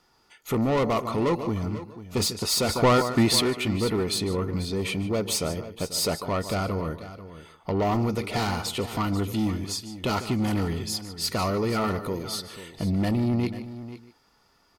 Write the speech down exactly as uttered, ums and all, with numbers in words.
For more about Colloquium, visit the Sequart Research and Literacy Organization website at sequart dot org. Along with the cast, you'll find reviews, documentaries, scholarly articles, and many unique